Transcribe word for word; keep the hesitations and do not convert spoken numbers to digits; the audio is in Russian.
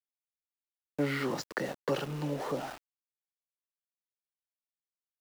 Жесткая порнуха.